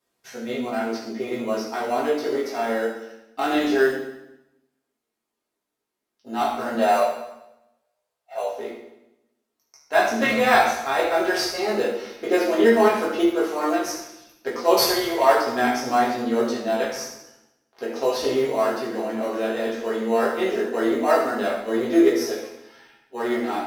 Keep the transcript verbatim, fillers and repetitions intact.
for me when I was competing was I wanted to retire uninjured, not burned out, healthy. That's a big ask. I understand it. Because when you're going for peak performance, the closer you are to maximizing your genetics, the closer you are to going over that edge where you are injured, where you are burned out, where you do get sick, where you're not.